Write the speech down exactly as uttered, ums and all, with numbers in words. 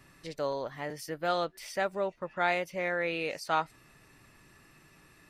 Digital has developed several proprietary software